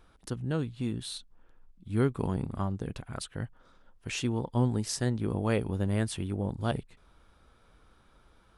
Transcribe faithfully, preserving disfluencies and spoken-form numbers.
It's of no use you're going on there to ask her, for she will only send you away with an answer you won't like.